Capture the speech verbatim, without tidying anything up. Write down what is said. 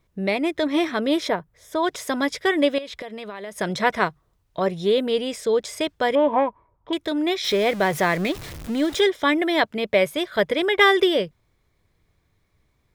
मैंने तुम्हें हमेशा सोच समझकर निवेश करने वाला समझा था और ये मेरी सोच से परे है कि तुमने शेयर बाज़ार में म्यूचुअल फंड में अपने पैसे खतरे में डाल दिए।